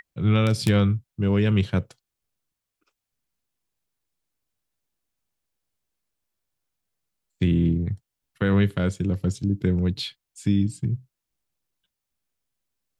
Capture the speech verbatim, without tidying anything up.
La oración, me voy a mi jato. Sí, fue muy fácil, la facilité mucho. Sí, sí.